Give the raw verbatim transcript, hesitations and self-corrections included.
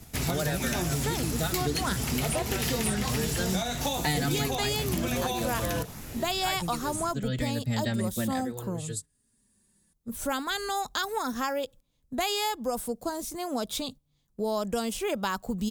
whatever. And I'm like, literally during the pandemic when everyone was just Framano ahon hare beye brofo kwansine nwotwe wo donhwere ba ko bi